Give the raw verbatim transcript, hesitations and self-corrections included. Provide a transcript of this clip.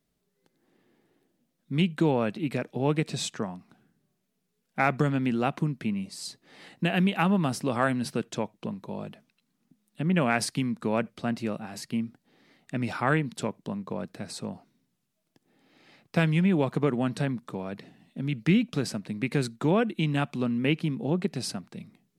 Mi God igar ogete strong. Abram mi lapun pinis. Na ami amamas lo harimnis lo tok blon God. Ami no askim God plenty al askim. Ami harim tok blon God taso. Time you mi walk about one time God. Ami big play something because God inaplon make him ogete something.